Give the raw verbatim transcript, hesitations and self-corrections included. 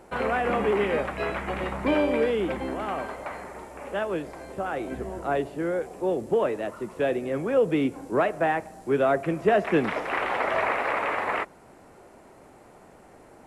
Right over here. Ooh-wee. Wow. That was tight. I sure... Oh, boy, that's exciting. And we'll be right back with our contestants.